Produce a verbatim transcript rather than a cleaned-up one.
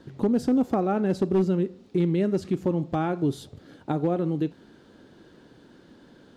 Começando a falar, né, sobre as emendas que foram pagos agora no